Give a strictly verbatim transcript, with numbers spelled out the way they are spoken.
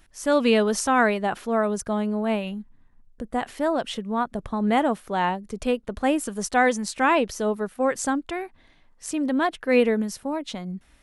Sylvia was sorry that Flora was going away, but that Philip should want the Palmetto flag to take the place of the Stars and Stripes over Fort Sumter seemed a much greater misfortune.